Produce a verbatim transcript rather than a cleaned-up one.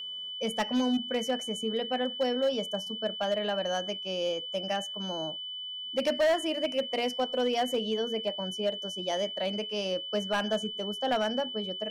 está como un precio accesible para el pueblo y está súper padre, la verdad, de que tengas como, de que puedas ir de que tres, cuatro días seguidos de que a conciertos y ya de traen de que, pues, bandas, si te gusta la banda, pues yo te